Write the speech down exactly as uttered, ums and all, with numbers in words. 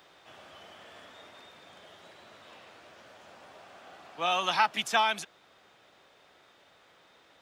Well, the happy times...